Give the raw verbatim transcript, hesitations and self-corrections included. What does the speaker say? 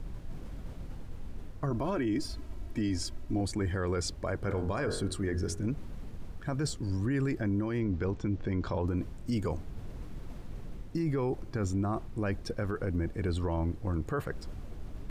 Our bodies, these mostly hairless bipedal biosuits we exist in, have this really annoying built-in thing called an ego. Ego does not like to ever admit it is wrong or imperfect.